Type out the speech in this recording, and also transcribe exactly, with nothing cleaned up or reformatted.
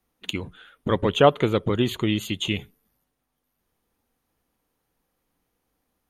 Про початки Запорізької Січі.